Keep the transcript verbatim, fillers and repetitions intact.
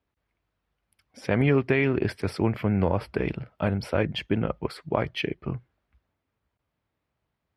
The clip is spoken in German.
Samuel Dale ist der Sohn von North Dale, einem Seidenspinner aus Whitechapel.